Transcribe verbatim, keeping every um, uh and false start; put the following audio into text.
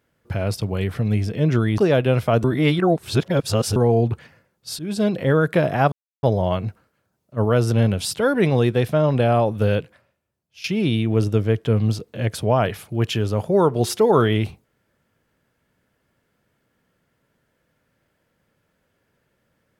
passed away from these injuries. They identified the eight-year-old Susan Erica Avalon, a resident of Sterblingly. They found out that she was the victim's ex-wife, which is a horrible story.